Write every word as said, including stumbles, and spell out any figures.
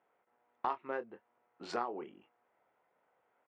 Ahmed Zawi.